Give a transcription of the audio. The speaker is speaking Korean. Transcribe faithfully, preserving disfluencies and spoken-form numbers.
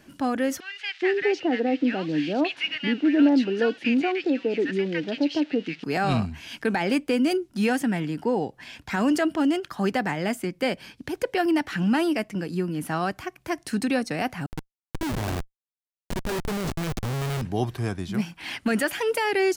벌을 손세탁을 하신다면요. 미지근한 물로 중성세제를 이용해서 세탁해 주시고요. 음. 그리고 말릴 때는 뉘어서 말리고 다운 점퍼는 거의 다 말랐을 때 페트병이나 방망이 같은 거 이용해서 탁탁 두드려줘야 다운. 뭐부터 해야 되죠? 네. 먼저 상자를